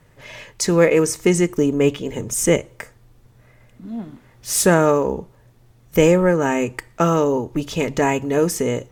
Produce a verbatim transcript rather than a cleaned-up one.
to where it was physically making him sick. Mm. So they were like, oh, we can't diagnose it